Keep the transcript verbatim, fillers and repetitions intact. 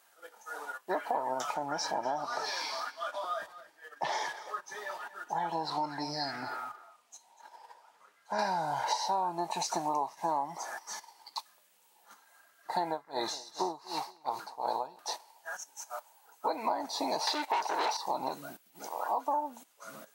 You'll probably want to turn this one out. Where does one begin? Ah, saw an interesting little film. Kind of a spoof of Twilight. Wouldn't mind seeing a sequel to this one, although